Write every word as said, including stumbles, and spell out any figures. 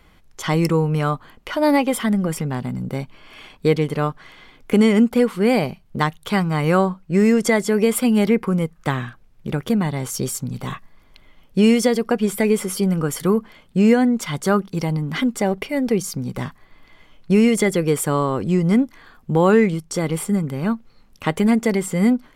자유로우며 편안하게 사는 것을 말하는데, 예를 들어 그는 은퇴 후에 낙향하여 유유자적의 생애를 보냈다, 이렇게 말할 수 있습니다. 유유자적과 비슷하게 쓸 수 있는 것으로 유연자적이라는 한자어 표현도 있습니다. 유유자적에서 유는 멀 유자를 쓰는데요. 같은 한자를 쓰는